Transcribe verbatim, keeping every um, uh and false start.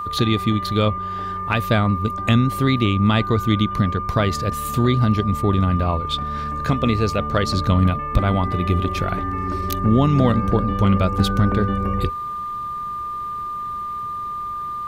City a few weeks ago, I found the M three D Micro three D printer priced at three hundred forty-nine dollars. The company says that price is going up, but I wanted to give it a try. One more important point about this printer, it